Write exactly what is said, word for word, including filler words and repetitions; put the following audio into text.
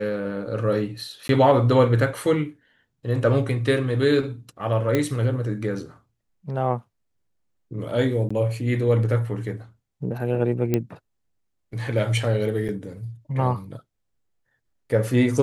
آه، الرئيس. في بعض الدول بتكفل ان انت ممكن ترمي بيض على الرئيس من غير ما تتجازى. اه. اي والله، في دول بتكفل كده. دي حاجة غريبة جدا. لا، مش حاجة غريبة جدا. اه. كان كان في